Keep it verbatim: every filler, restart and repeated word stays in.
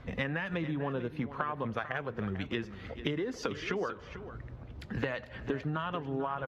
And that may be one of the few problems I have with the movie, is it is so short that there's not a lot of